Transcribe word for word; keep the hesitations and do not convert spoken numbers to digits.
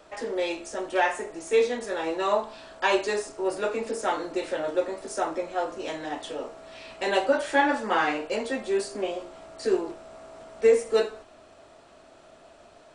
to make some drastic decisions, and I know I just was looking for something different. I was looking for something healthy and natural. And a good friend of mine introduced me to this good